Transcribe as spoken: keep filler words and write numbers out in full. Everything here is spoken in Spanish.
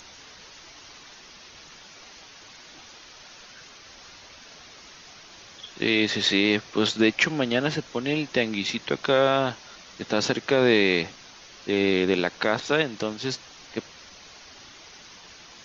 Sí, sí, sí. Pues de hecho mañana se pone el tianguisito acá, que está cerca de, de, de la casa, entonces